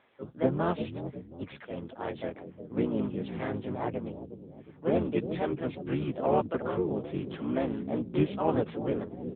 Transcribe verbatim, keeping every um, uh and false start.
"There must," exclaimed Isaac, wringing his hands in agony. "When did Tempest breed aught but cruelty to men and dishonor to women?